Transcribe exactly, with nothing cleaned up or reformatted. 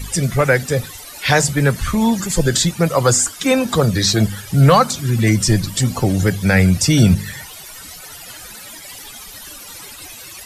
product has been approved for the treatment of a skin condition not related to COVID nineteen.